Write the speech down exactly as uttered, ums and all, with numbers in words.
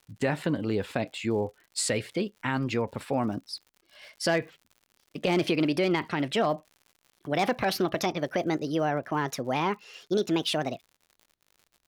definitely affects your safety and your performance. So again, if you're going to be doing that kind of job, whatever personal protective equipment that you are required to wear, you need to make sure that it